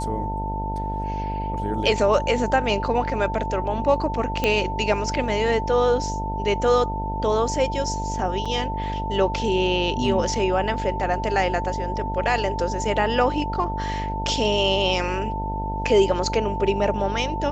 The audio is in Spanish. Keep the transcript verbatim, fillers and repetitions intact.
Eso, horrible. Eso, eso también como que me perturba un poco porque digamos que en medio de todos, de todo, todos ellos sabían lo que iba- Mm, se iban a enfrentar ante la dilatación temporal. Entonces era lógico que, que digamos que en un primer momento